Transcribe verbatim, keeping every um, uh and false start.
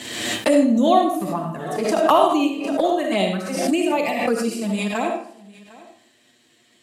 een norm verandert. Weet je, al die ondernemers, het is niet like en positioneren.